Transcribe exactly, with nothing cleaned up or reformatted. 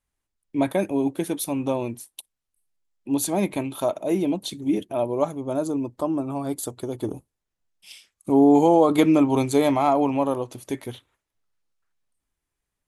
ما كان وكسب صن داونز. موسيماني كان خ... اي ماتش كبير انا الواحد بيبقى نازل مطمن ان هو هيكسب كده كده. وهو جبنا البرونزية معاه اول مرة لو تفتكر.